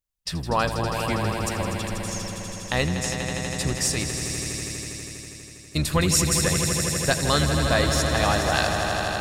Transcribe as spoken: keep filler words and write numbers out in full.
to rival human intelligence, and to exceed it. In twenty sixteen, that London-based A I lab